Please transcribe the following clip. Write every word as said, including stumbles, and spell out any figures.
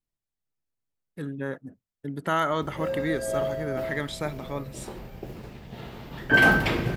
ال- البتاع اه ده حوار كبير الصراحة كده، ده حاجة مش سهلة خالص.